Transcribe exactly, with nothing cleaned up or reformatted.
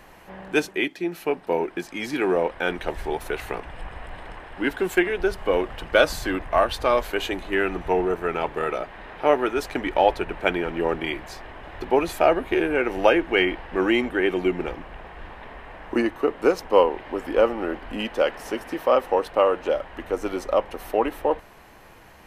This eighteen foot boat is easy to row and comfortable to fish from. We've configured this boat to best suit our style of fishing here in the Bow River in Alberta. However, this can be altered depending on your needs. The boat is fabricated out of lightweight, marine-grade aluminum. We equipped this boat with the Evinrude E-Tech sixty-five horsepower jet because it is up to forty-four